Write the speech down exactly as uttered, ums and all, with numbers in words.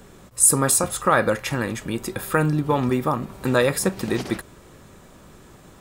So my subscriber challenged me to a friendly one v one, and I accepted it because